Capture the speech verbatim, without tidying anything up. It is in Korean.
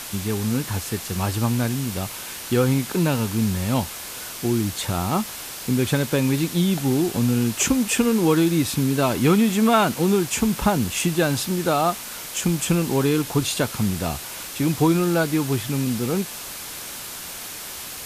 이제 오늘 닷새째 마지막 날입니다. 여행이 끝나가고 있네요. 오 일차 임백천의 백뮤직 이 부, 오늘 춤추는 월요일이 있습니다. 연휴지만 오늘 춤판 쉬지 않습니다. 춤추는 월요일 곧 시작합니다. 지금 보이는 라디오 보시는 분들은